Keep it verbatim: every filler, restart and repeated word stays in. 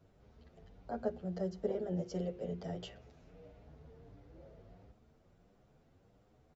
как отмотать время на телепередаче